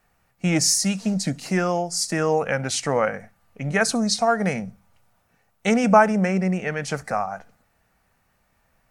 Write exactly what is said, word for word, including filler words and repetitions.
He is seeking to kill, steal, and destroy. And guess who he's targeting? Anybody made in the image of God.